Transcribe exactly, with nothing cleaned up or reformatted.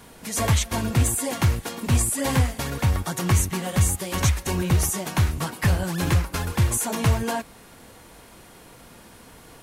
Güzel aşktan bize, bize adımız bir arasaya çıktı mı yüze, bakan yok sanıyorlar.